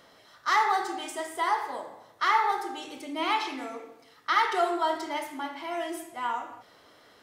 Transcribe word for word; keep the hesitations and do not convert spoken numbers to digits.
I want to be successful. I want to be international. I don't want to let my parents down.